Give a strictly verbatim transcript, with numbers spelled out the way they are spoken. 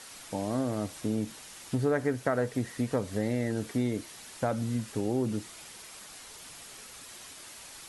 fã, assim. Não sou daquele cara que fica vendo, que sabe de tudo.